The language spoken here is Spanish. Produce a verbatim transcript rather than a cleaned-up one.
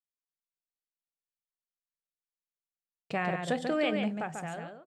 Claro, yo estuve el mes pasado